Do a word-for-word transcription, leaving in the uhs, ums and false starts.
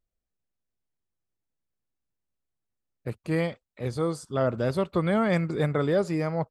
Es que esos, la verdad, esos torneos en, en realidad sí damos